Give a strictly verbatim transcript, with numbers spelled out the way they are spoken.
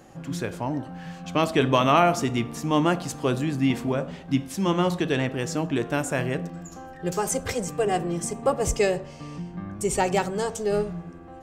Tout s'effondre. Je pense que le bonheur, c'est des petits moments qui se produisent des fois, des petits moments où tu as l'impression que le temps s'arrête. Le passé prédit pas l'avenir. C'est pas parce que t'es sa garnotte, là,